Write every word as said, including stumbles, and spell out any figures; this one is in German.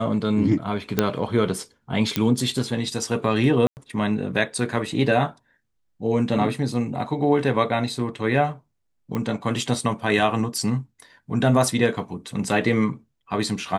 Und dann Mhm. habe ich gedacht, ach ja, das eigentlich lohnt sich das, wenn ich das repariere. Ich meine, Werkzeug habe ich eh da. Und dann habe ich Mhm. mir so einen Akku geholt, der war gar nicht so teuer. Und dann konnte ich das noch ein paar Jahre nutzen. Und dann war es wieder kaputt. Und seitdem habe ich es im Schrank.